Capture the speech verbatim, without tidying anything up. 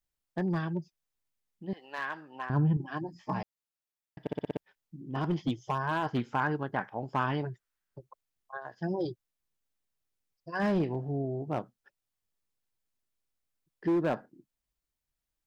แล้วน้ำมันเรื่องน้ำน้ำน้ำมันใสน้ำเป็นสีฟ้าสีฟ้าคือมาจากท้องฟ้าใช่ไหมอ่าใช่ใช่โอ้โหแบบคือแบบ